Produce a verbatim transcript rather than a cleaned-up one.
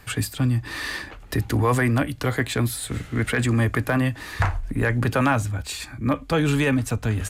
pierwszej stronie tytułowej. No i trochę ksiądz wyprzedził moje pytanie, jakby to nazwać. No to już wiemy, co to jest.